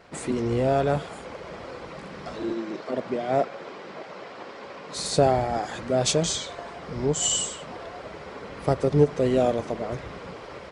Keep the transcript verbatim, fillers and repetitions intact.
في نيالا الأربعاء الساعة إحدى عشر ونص. فاتتني الطيارة طبعا.